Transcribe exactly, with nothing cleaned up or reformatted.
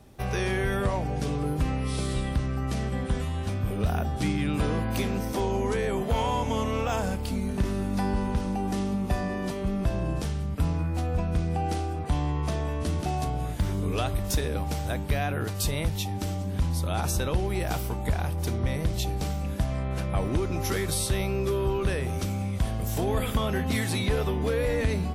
They're on the loose. Well, I'd be looking for a woman like you. Well, I could tell that got her attention, so I said, oh yeah, I forgot to mention, I wouldn't trade a single day for a hundred years the other way.